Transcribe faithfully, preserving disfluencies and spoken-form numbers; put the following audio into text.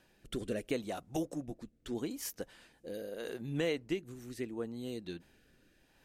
autour de laquelle il y a beaucoup, beaucoup de touristes. Euh, mais dès que vous vous éloignez de